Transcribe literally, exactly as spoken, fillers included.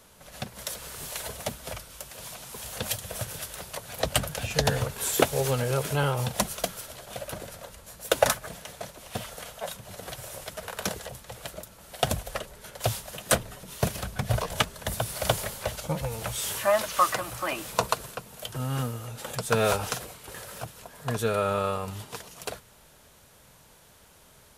Not sure what's holding it up now. Transfer complete. Uh, there's a there's a